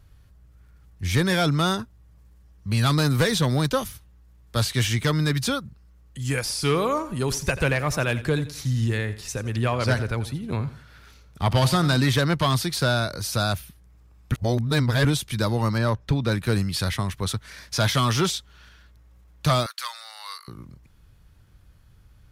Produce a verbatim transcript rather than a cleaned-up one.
généralement, mes lendemains de veille sont moins tough. Parce que j'ai comme une habitude. Il y a ça. Il y a aussi ta tolérance à l'alcool qui, euh, qui s'améliore exact. Avec le temps aussi. Là. En passant, n'allez jamais penser que ça... ça bon, même plus puis d'avoir un meilleur taux d'alcoolémie. Ça change pas ça. Ça change juste ta, ton...